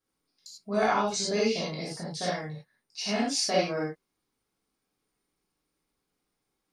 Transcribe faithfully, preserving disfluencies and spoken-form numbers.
Where observation is concerned, chance favors